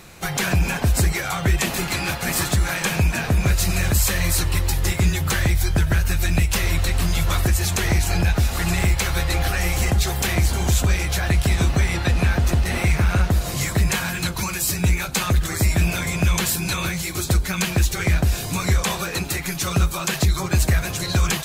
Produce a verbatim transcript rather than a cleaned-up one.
So you're already thinking of places you hide under. Much you never say, so get to digging your grave. Feel the wrath of an A K, picking you up as it sprays. When the grenade covered in clay hit your face, move sway, try to get away, but not today, huh? You can hide in the corner, sending out dark toys. Even though you know it's annoying, he will still come and destroy ya. Mull you over and take control of all that you hold and scavenge, reload it.